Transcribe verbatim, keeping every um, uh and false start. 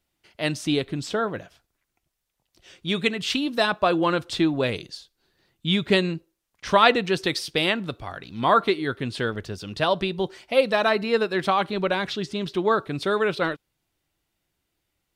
and see a conservative. You can achieve that by one of two ways. You can try to just expand the party, market your conservatism, tell people, hey, that idea that they're talking about actually seems to work. Conservatives aren't